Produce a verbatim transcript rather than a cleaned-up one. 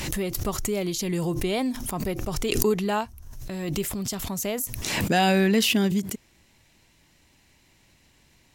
peut être portée à l'échelle européenne, enfin peut être portée au-delà euh, des frontières françaises ? Bah, euh, là, je suis invitée